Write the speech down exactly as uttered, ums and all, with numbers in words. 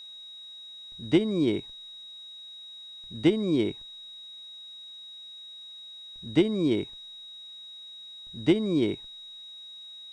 Dénier. Dénier. Dénier. Dénier.